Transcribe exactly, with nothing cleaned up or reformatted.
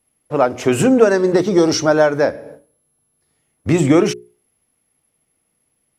yapılan çözüm dönemindeki görüşmelerde biz görüş